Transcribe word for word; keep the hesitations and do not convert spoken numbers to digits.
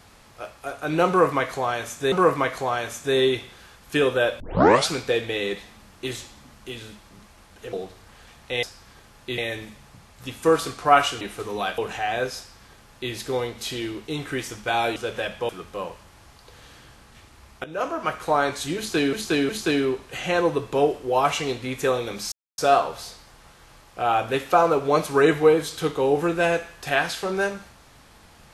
a, a number of my clients, they, a number of my clients, they feel that the investment they made is is old, and and the first impression for the life the boat has is going to increase the value that that boat the boat. A number of my clients used to used to, used to handle the boat washing and detailing themselves. Uh, they found that once RaveWaves took over that task from them,